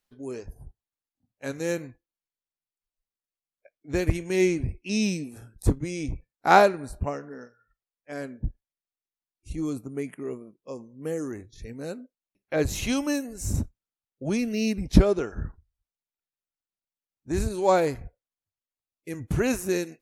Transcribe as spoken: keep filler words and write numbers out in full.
with. And then, then he made Eve to be Adam's partner, and he was the maker of, of marriage. Amen? As humans, we need each other. This is why in prison,